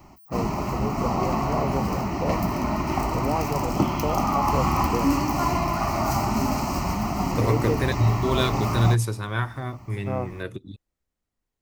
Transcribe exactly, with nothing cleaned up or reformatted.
معظم الأخطاء ومعظم الأخطاء حصلت قدام. انت فكرتني بمقولة كنت انا لسه سامعها اه. من